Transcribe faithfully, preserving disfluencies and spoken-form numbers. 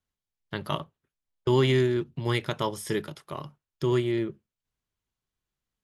なんか、どういう燃え方をするかとか、どういう